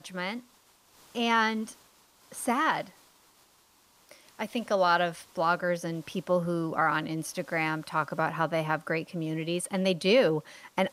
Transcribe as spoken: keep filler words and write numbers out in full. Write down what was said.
judgment and sad. I think a lot of bloggers and people who are on Instagram talk about how they have great communities, and they do. And